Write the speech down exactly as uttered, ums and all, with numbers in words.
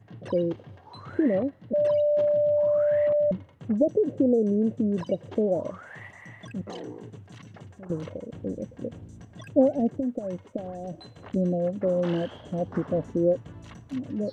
So, you know, what did Hime mean to you before? Well, I think I saw Hime very much how people see it.